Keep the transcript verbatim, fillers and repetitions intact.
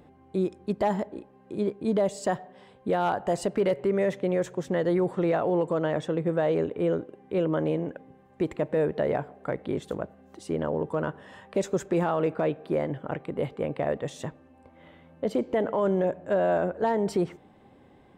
itä, idässä. Ja tässä pidettiin myöskin joskus näitä juhlia ulkona, jos oli hyvä il, il, ilma, niin pitkä pöytä ja kaikki istuvat siinä ulkona. Keskuspiha oli kaikkien arkkitehtien käytössä. Ja sitten on ö, länsi.